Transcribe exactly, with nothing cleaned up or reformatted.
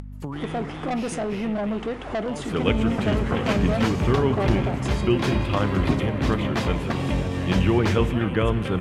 Free. If I click on this, I'll view normal kit, or else you Electric toothbrush gives you a thorough clean, built-in timers and pressure sensors. Enjoy healthier gums and